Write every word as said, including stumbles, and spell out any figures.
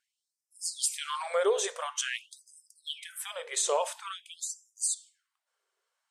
Esistono numerosi progetti di implementazione di software open source.